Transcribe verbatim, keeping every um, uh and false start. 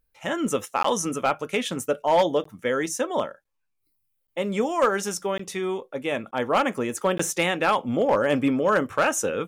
tens of thousands of applications that all look very similar. And yours is going to, again, ironically, it's going to stand out more and be more impressive